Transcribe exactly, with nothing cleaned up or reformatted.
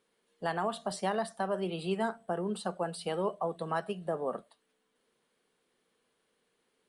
La nau espacial estava dirigida per un seqüenciador automàtic de bord.